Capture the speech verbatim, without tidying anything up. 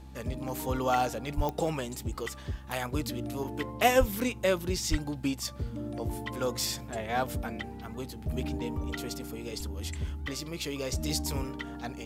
I need more followers, I need more comments, because I am going to be doing every every single bit of vlogs I have, and I'm going to be making them interesting for you guys to watch. Please make sure you guys stay tuned and